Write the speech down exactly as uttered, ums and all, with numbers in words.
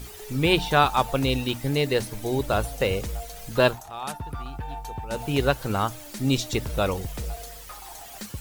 म्हेशा अपने लिखने दे सबूत आस्तै दरखास्त दी इक प्रति रखना निश्चित करो।